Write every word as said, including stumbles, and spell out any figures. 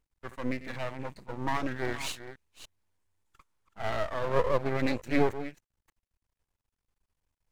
for me to have multiple monitors. Uh, are, are we running three oh three?